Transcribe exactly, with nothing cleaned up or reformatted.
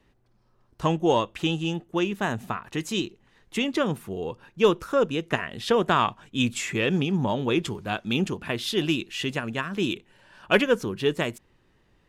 通过拼音规范法之际，军政府又特别感受到以全民盟为主的民主派势力施加了压力，而这个组织在